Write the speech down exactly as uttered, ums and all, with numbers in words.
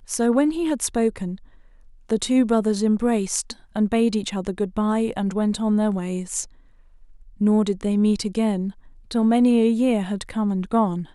So when he had spoken, the two brothers embraced and bade each other good-bye and went on their ways. Nor did they meet again till many a year had come and gone.